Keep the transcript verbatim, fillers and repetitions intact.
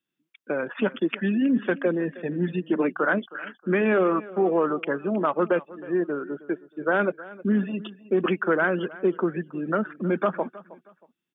euh, cirque et cuisine. Cette année, c'est musique et bricolage. Mais euh, pour l'occasion, on a rebaptisé le, le festival musique et bricolage et covid dix-neuf, mais pas forcément.